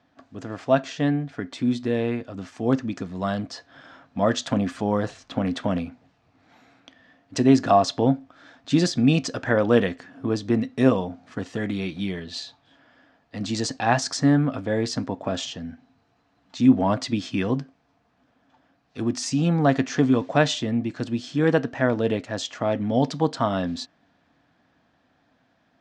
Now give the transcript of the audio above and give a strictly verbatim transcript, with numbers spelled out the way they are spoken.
with a reflection for Tuesday of the fourth week of Lent, March twenty-fourth, twenty twenty. In today's Gospel, Jesus meets a paralytic who has been ill for thirty-eight years, and Jesus asks him a very simple question. Do you want to be healed? It would seem like a trivial question because we hear that the paralytic has tried multiple times